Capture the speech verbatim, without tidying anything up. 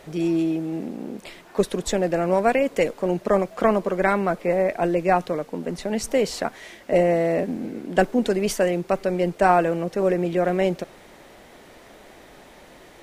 di costruzione della nuova rete con un cronoprogramma che è allegato alla convenzione stessa. Eh, dal punto di vista dell'impatto ambientale un notevole miglioramento.